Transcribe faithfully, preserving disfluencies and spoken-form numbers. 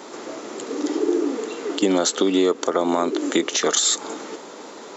киностудия paramount pictures